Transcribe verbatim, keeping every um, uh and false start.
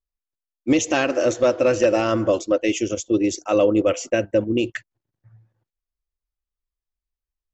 Més tard es va traslladar amb els mateixos estudis a la Universitat de Munic.